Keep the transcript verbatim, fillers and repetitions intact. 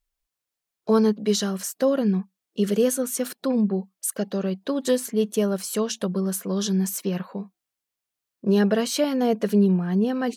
Он отбежал в сторону и врезался в тумбу, с которой тут же слетело все, что было сложено сверху. Не обращая на это внимания, мальчишка